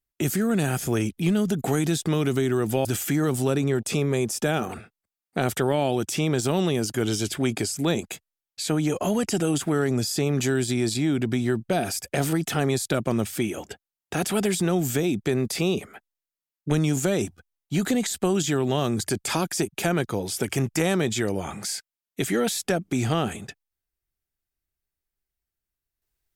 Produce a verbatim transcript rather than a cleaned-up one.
If you're an athlete, you know the greatest motivator of all, the fear of letting your teammates down. After all, a team is only as good as its weakest link. So you owe it to those wearing the same jersey as you to be your best every time you step on the field. That's why there's no vape in team. When you vape, you can expose your lungs to toxic chemicals that can damage your lungs. If you're a step behind,